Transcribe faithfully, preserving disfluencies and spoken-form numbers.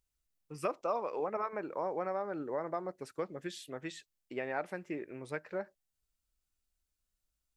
بالظبط اه. وانا بعمل اه وانا بعمل وانا بعمل تاسكات، مفيش مفيش يعني، عارفه انت المذاكره.